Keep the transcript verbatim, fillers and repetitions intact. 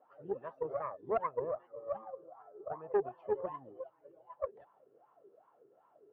ni l'assassin Morin Noir promettait de tuer Coligny.